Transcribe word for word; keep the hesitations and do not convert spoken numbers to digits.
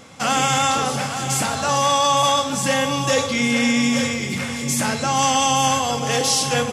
سلام زندگی، سلام عشق